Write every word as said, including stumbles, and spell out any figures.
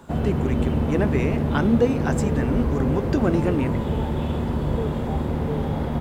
குறிக்கும். எனவே அந்தை அசிதன் ஒரு முத்து வணிகன்